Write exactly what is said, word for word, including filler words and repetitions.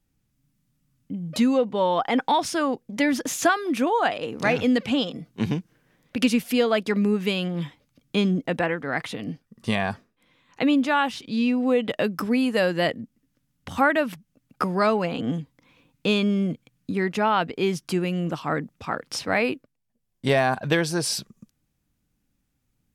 doable. And also there's some joy, right, yeah. in the pain. Mm-hmm. Because you feel like you're moving in a better direction. Yeah. I mean, Josh, you would agree, though, that part of growing in your job is doing the hard parts, right? Yeah. There's this